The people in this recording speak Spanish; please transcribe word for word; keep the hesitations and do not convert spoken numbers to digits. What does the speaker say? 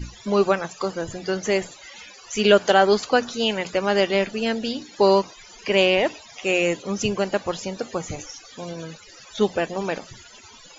muy buenas cosas. Entonces, si lo traduzco aquí en el tema del Airbnb, puedo creer que un cincuenta por ciento pues es un súper número.